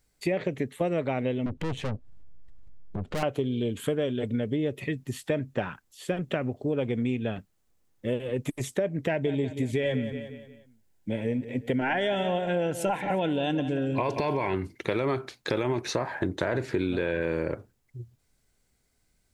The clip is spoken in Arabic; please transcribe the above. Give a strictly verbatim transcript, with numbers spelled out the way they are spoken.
يا اخي تتفرج على المطوشه بتاعت ال- الفرق الاجنبيه، تحس تستمتع تستمتع بكوره جميله. آه، تستمتع بالالتزام. ما- انت معايا؟ آه، صح ولا انا ب... اه طبعا، كلامك كلامك صح. انت عارف ال-